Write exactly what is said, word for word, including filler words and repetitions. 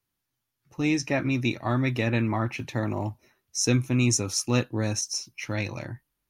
Please get me the Armageddon March Eternal, Symphonies of Slit Wrists trailer.